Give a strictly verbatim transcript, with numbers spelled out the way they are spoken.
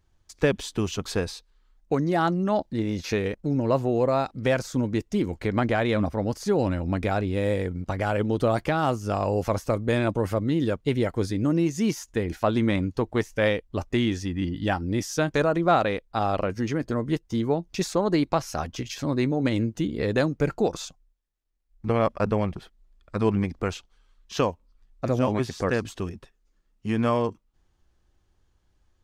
Steps to success. Ogni anno, gli dice, uno lavora verso un obiettivo, che magari è una promozione, o magari è pagare il mutuo della casa, o far star bene la propria famiglia, e via così. Non esiste il fallimento, questa è la tesi di Yannis. Per arrivare al raggiungimento di un obiettivo ci sono dei passaggi, ci sono dei momenti, ed è un percorso. No, I don't want to, I don't want to make it personal. So, there's always steps to it. You know,